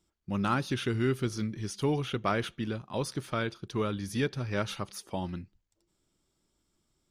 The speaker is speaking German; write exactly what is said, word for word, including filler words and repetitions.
Monarchische Höfe sind historische Beispiele ausgefeilt ritualisierter Herrschaftsformen.